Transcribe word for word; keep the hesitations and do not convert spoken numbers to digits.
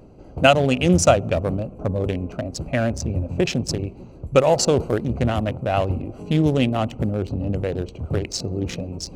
not only inside government, promoting transparency and efficiency, but also for economic value, fueling entrepreneurs and innovators to create solutions